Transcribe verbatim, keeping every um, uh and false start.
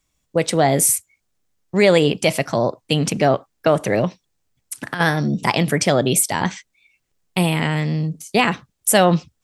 which was really difficult thing to go, go through, um, that infertility stuff. And yeah, so